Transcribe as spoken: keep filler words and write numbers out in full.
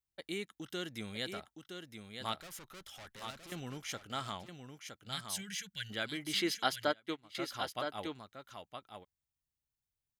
एक उतर दिवं येता. उतर दिवं येता. म्हाका फकत हॉटेलांतलें म्हणूंक शकना हांव. म्हणूंक शकना हांव. चडश्यो पंजाबी डिशीज आसतात त्यो म्हाका खावपाक आवडटा.